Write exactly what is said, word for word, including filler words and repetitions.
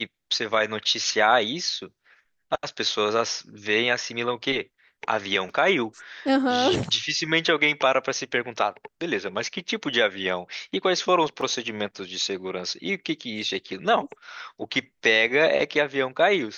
e você vai noticiar isso, as pessoas as- veem e assimilam o quê? Avião caiu. Aham. G- Dificilmente alguém para para se perguntar, beleza, mas que tipo de avião? E quais foram os procedimentos de segurança? E o que que isso e aquilo? Não. O que pega é que avião caiu.